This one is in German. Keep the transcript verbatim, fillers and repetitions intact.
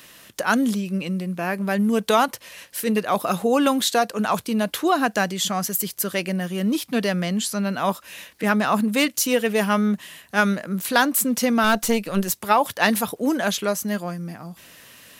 Anliegen in den Bergen, weil nur dort findet auch Erholung statt und auch die Natur hat da die Chance, sich zu regenerieren. Nicht nur der Mensch, sondern auch, wir haben ja auch Wildtiere, wir haben ähm, Pflanzenthematik und es braucht einfach unerschlossene Räume auch.